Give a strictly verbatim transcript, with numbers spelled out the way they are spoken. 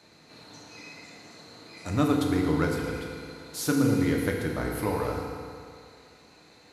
Another Tobago resident, similarly affected by flora,